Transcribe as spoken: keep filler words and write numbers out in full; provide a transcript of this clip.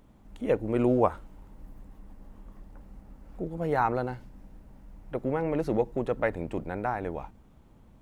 เกี้ยกูไม่รู้อ่ะกูก็พยายามแล้วนะแต่กูแม่งไม่รู้สึกว่ากูจะไปถึงจุดนั้นได้เลยว่ะ